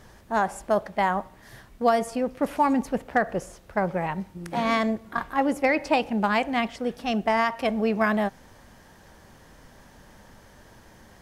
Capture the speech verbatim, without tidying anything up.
uh, spoke about was your Performance with Purpose program. Mm-hmm. And I, I was very taken by it and actually came back and we run a